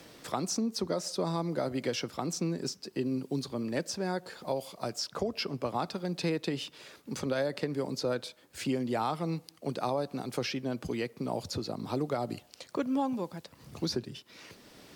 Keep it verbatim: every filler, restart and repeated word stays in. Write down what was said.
Franzen zu Gast zu haben. Gabi Gesche-Franzen ist in unserem Netzwerk auch als Coach und Beraterin tätig. Und von daher kennen wir uns seit vielen Jahren und arbeiten an verschiedenen Projekten auch zusammen. Hallo Gabi. Guten Morgen, Burkhard. Grüße dich.